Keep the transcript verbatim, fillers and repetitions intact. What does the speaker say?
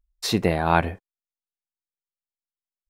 地である。